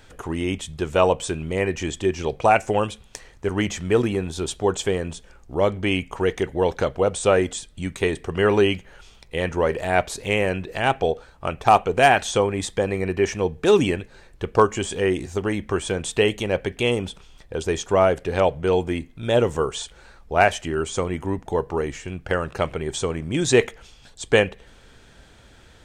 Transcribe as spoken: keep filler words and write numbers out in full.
creates, develops, and manages digital platforms that reach millions of sports fans, rugby, cricket, World Cup websites, U K's Premier League, Android apps, and Apple. On top of that, Sony's spending an additional billion to purchase a three percent stake in Epic Games as they strive to help build the metaverse. Last year, Sony Group Corporation, parent company of Sony Music, spent